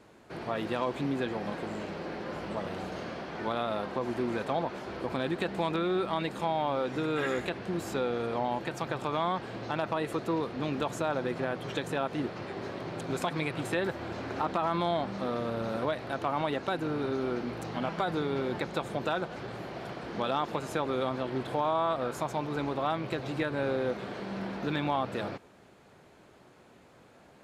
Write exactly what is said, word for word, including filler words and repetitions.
Voilà, il n'y aura aucune mise à jour. Donc euh, voilà, voilà à quoi vous devez vous attendre. Donc on a du quatre point deux, un écran de quatre pouces en quatre cent quatre-vingts, un appareil photo donc dorsal avec la touche d'accès rapide de cinq mégapixels. Apparemment, euh, ouais, apparemment il n'y a pas de, on n'a pas de capteur frontal. Voilà, un processeur de un virgule trois, cinq cent douze mégaoctets de RAM, quatre giga de, de mémoire interne.